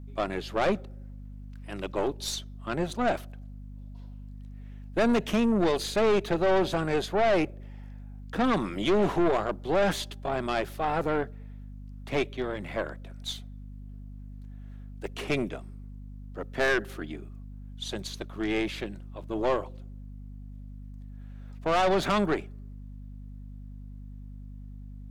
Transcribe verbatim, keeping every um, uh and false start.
on his right and the goats on his left. Then the king will say to those on his right, "Come, you who are blessed by my Father, take your inheritance, the kingdom prepared for you since the creation of the world. For I was hungry,